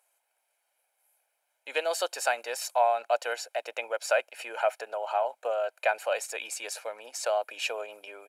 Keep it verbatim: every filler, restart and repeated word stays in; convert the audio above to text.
You can also design this on Otter's editing website if you have the know-how, but Canva is the easiest for me, so I'll be showing you